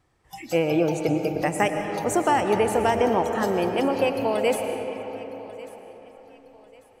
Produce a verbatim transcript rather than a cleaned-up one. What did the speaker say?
えー、用意してみてください。おそば、ゆでそばでも乾麺でも結構です。